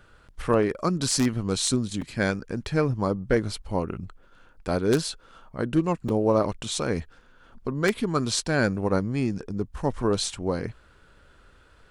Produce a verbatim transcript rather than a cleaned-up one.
Pray undeceive him as soon as you can, and tell him I beg his pardon. That is, I do not know what I ought to say, but make him understand what I mean in the properest way.